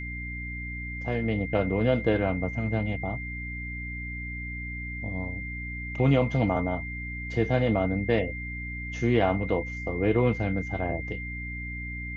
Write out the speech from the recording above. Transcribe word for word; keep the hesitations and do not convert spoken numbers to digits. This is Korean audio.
삶이니까 노년 때를 한번 상상해봐. 어, 돈이 엄청 많아. 재산이 많은데 주위에 아무도 없어. 외로운 삶을 살아야 돼.